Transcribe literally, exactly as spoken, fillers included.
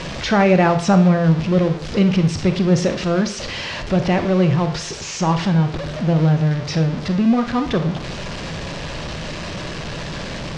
try it out somewhere a little inconspicuous at first, but that really helps soften up the leather to, to be more comfortable.